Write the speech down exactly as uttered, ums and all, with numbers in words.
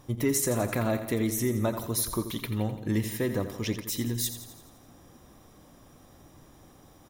L'unité sert à caractériser macroscopiquement l'effet d'un projectile sur